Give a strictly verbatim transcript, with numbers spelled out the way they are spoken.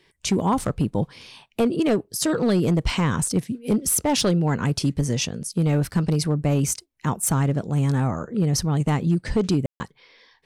to offer people. And, you know, certainly in the past, if especially more in I T positions, you know, if companies were based outside of Atlanta or, you know, somewhere like that, you could do that.